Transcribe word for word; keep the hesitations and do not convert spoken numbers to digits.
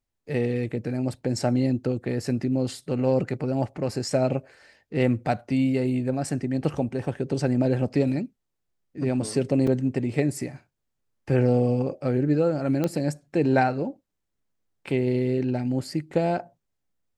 eh, que tenemos pensamiento, que sentimos dolor, que podemos procesar empatía y demás sentimientos complejos que otros animales no tienen, y, digamos, Ujú. cierto nivel de inteligencia. Pero había olvidado, al menos en este lado, que la música